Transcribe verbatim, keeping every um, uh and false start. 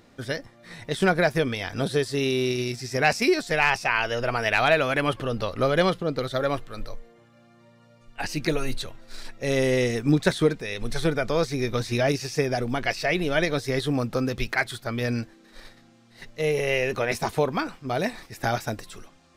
No sé, es una creación mía. No sé si, si será así o será asa de otra manera, ¿vale? Lo veremos pronto, lo veremos pronto, lo sabremos pronto. Así que lo dicho, eh, mucha suerte, mucha suerte a todos y que consigáis ese Darumaka Shiny, ¿vale? Consigáis un montón de Pikachus también eh, con esta forma, ¿vale? Está bastante chulo.